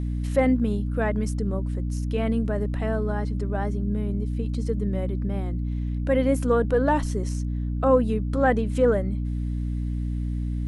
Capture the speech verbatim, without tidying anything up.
"Defend me," cried Mister Mogford, scanning by the pale light of the rising moon the features of the murdered man. "But it is Lord Bellasis! Oh, you bloody villain!"